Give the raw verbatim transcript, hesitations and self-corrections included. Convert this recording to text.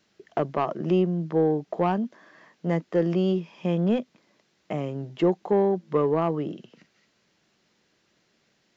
about Lim Biow Chuan, Natalie Hennedige, and Djoko Wibisono.